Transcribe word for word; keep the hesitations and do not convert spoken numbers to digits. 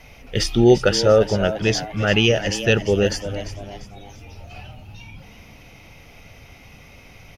Estuvo casado con la actriz María Ester Podestá.